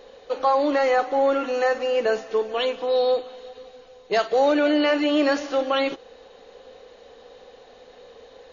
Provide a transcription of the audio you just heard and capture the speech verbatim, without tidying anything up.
القول يقول الذين استضعفوا يقول الذين استضعفوا